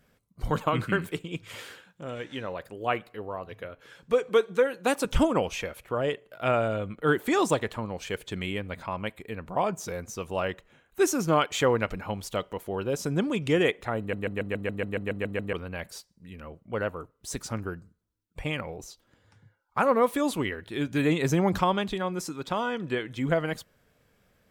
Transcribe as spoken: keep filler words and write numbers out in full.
pornography, mm-hmm. uh, you know, like light erotica. But but there that's a tonal shift, right? Um, or it feels like a tonal shift to me in the comic in a broad sense of like, this is not showing up in Homestuck before this, and then we get it kind of for the next, you know, whatever, six hundred panels. I don't know, it feels weird. Is, did any, is anyone commenting on this at the time? Do, do you have an explanation?